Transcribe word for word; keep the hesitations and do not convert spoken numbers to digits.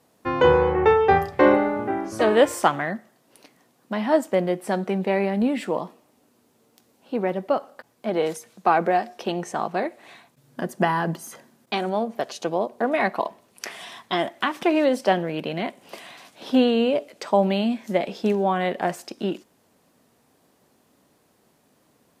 So this summer, my husband did something very unusual. He read a book. It is Barbara Kingsolver, that's Babs, Animal, Vegetable, or Miracle. And after he was done reading it, he told me that he wanted us to eat